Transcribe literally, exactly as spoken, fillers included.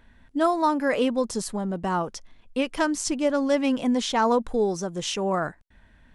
No longer able to swim about, it comes to get a living in the shallow pools of the shore.